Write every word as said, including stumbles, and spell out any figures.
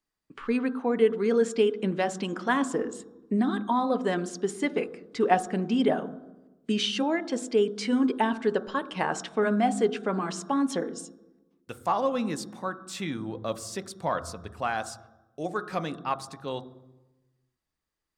Pre-recorded real estate investing classes, not all of them specific to Escondido. Be sure to stay tuned after the podcast for a message from our sponsors. The following is part two of six parts of the class, Overcoming Obstacle